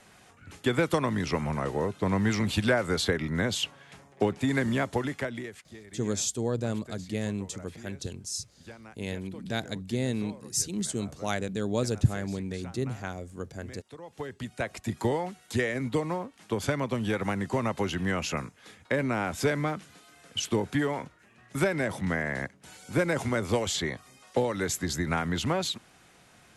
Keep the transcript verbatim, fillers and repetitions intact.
και δεν το νομίζω μόνο εγώ, το νομίζουν χιλιάδες Έλληνες, ότι είναι μια πολύ καλή ευκαιρία to restore them again to repentance. And that again seems to imply that there was a time when they did have repentance. Με τρόπο επιτακτικό και έντονο το θέμα των γερμανικών αποζημιώσεων. Ένα θέμα στο οποίο δεν έχουμε, δεν έχουμε δώσει όλες τις δυνάμεις μας.